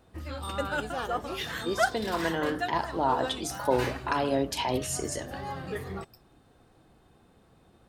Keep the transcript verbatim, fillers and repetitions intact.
This phenomenon at large is called iotacism.